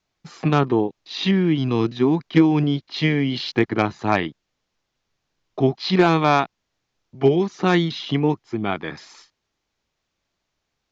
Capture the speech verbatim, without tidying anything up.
など周囲の状況に注意してください。こちらは防災下妻です。